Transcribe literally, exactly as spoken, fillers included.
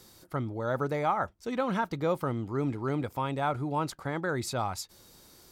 from wherever they are, so you don't have to go from room to room to find out who wants cranberry sauce.